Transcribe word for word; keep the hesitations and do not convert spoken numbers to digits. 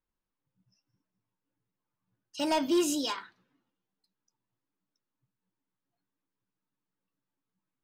Telewizja.